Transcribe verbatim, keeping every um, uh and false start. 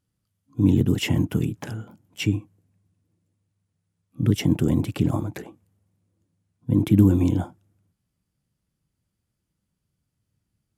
milleduecento Ital, C, duecentoventi chilometri, ventiduemila.